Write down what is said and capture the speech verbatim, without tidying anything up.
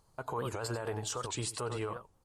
Ako idazlearen zortzi istorio